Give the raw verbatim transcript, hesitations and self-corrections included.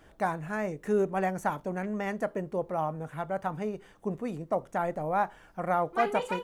การให้คือแมลงสาบตัวนั้นแม้จะเป็นตัวปลอมนะครับแล้วทำให้คุณผู้หญิงตกใจแต่ว่าเราก็จะไป